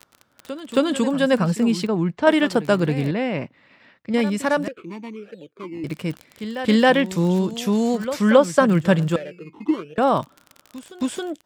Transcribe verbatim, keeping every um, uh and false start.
저는 조금, 저는 조금 전에 강승희 씨가 울타리를 쳤다 그러길래 그냥 이 사람들 이렇게 빌라를 두, 주 둘러싼 울타리인 줄 알았더니 그게 아니라 무슨